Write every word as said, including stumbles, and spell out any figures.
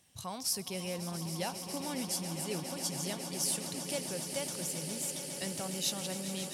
Comprendre ce qu'est réellement l'I A, comment l'utiliser au quotidien et surtout quels peuvent être ses risques. Un temps d'échange animé